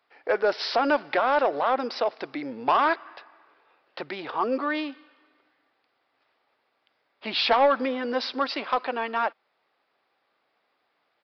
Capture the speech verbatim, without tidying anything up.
The Son of God allowed himself to be mocked, to be hungry. He showered me in this mercy. How can I not